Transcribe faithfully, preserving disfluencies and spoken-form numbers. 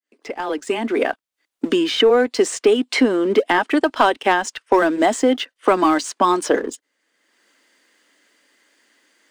to Alexandria. Be sure to stay tuned after the podcast for a message from our sponsors.